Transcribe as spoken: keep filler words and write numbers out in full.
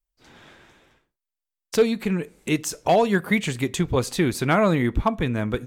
So you can, it's all your creatures get two plus two. So not only are you pumping them, but